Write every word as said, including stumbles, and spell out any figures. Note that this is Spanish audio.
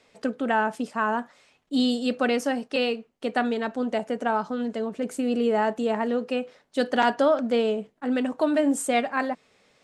estructurada, fijada. Y, y por eso es que, que también apunté a este trabajo donde tengo flexibilidad y es algo que yo trato de al menos convencer a la